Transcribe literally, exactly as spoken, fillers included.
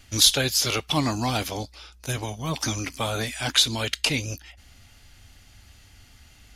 states that upon arrival they were welcomed by the Aksumite king